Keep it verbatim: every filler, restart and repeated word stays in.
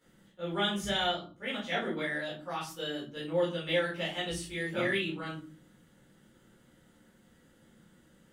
uh, runs uh, pretty much everywhere across the, the North America hemisphere here. Yep. He runs